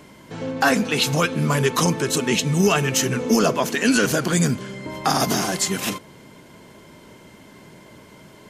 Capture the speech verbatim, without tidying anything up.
Eigentlich wollten meine Kumpels und ich nur einen schönen Urlaub auf der Insel verbringen. Aber als wir von